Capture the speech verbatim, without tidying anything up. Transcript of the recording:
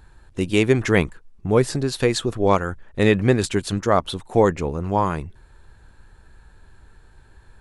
They gave him drink, moistened his face with water, and administered some drops of cordial and wine.